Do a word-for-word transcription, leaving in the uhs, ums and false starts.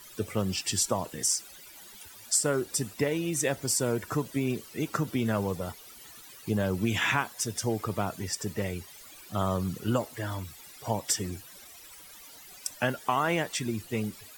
the plunge to start this. So today's episode could be, it could be no other. You know, we had to talk about this today. Um, lockdown part two. And I actually think